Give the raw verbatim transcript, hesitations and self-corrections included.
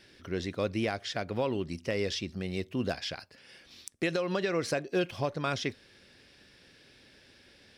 Tükrözik a diákság valódi teljesítményét, tudását. Például Magyarország öt-hat másik